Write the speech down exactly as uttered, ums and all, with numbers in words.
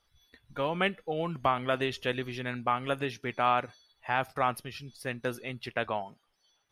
Government-owned Bangladesh Television and Bangladesh Betar have transmission centers in Chittagong.